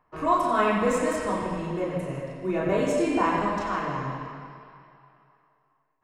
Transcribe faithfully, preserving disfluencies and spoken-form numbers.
Prothime Business Company Limited. We are based in Bangkok, Thailand.